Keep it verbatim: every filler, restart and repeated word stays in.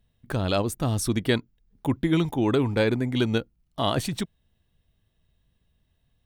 കാലാവസ്ഥ ആസ്വദിക്കാൻ കുട്ടികളും കൂടെ ഉണ്ടായിരുന്നെങ്കിൽ എന്ന് ആശിച്ചു.